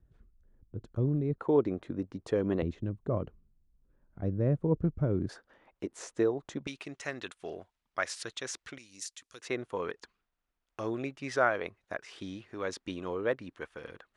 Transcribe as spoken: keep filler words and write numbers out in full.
but only according to the determination of God. I therefore propose it still to be contended for by such as please to put in for it, only desiring that he who has been already preferred